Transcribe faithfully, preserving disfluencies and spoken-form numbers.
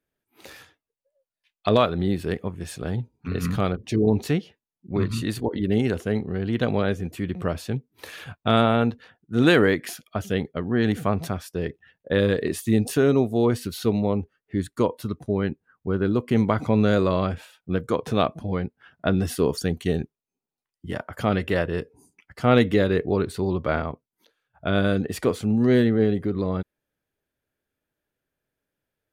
I like the music, obviously. Mm-hmm. It's kind of jaunty, which mm-hmm. is what you need, I think, really. You don't want anything too depressing. And the lyrics, I think, are really fantastic. Uh, it's the internal voice of someone who's got to the point where they're looking back on their life and they've got to that point and they're sort of thinking, yeah, I kind of get it. I kind of get it, what it's all about. And it's got some really, really good lines.